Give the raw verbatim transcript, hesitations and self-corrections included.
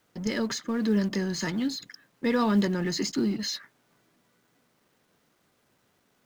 de Oxford durante dos años, pero abandonó los estudios.